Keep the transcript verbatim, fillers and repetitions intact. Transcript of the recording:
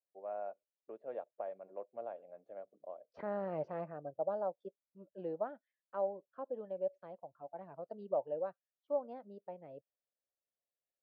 ว่ารูทที่เราอยากไปมันลดเมื่อไหร่อย่างงั้นใช่ไหมคุณออยใช่ใช่ค่ะเหมือนกับว่าเราคิดอือหรือว่าเอาเข้าไปดูในเว็บไซต์ของเขาก็ได้ค่ะเขาจะมีบอกเลยว่าช่วงเนี้ยมีไปไหน